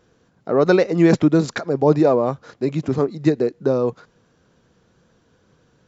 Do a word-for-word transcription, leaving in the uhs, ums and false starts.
I rather let N U S students cut my body up ah than give to some idiot that the